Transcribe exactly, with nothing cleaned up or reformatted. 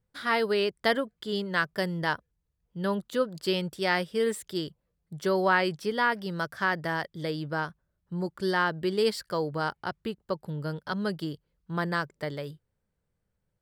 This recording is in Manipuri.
ꯍꯥꯏꯋꯦ ꯇꯔꯨꯛꯀꯤ ꯅꯥꯀꯟꯗ ꯅꯣꯡꯆꯨꯞ ꯖꯦꯟꯇꯤꯌꯥ ꯍꯤꯜꯁꯀꯤ ꯖꯣꯋꯥꯏ ꯖꯤꯂꯥꯒꯤ ꯃꯈꯥꯗ ꯂꯩꯕ ꯃꯨꯈꯂꯥ ꯚꯤꯂꯦꯖ ꯀꯧꯕ ꯑꯄꯤꯛꯄ ꯈꯨꯡꯒꯪ ꯑꯃꯒꯤ ꯃꯅꯥꯛꯇ ꯂꯩ꯫